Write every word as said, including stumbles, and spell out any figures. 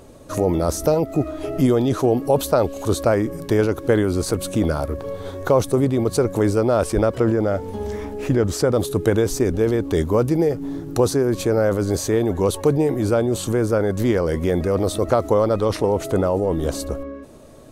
njihovom nastanku i o njihovom opstanku kroz taj težak period za srpski narod. Kao što vidimo, crkva iza nas je napravljena hiljadu sedamsto pedeset devete. godine, posvećena je Vaznesenju Gospodnjem i za nju su vezane dvije legende, odnosno kako je ona došla uopšte na ovo mjesto.